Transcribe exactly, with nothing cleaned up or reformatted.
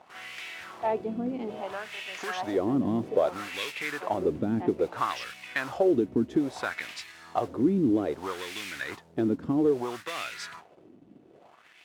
Push the on-off button located on the back of the collar and hold it for two seconds. A green light will illuminate and the collar will buzz.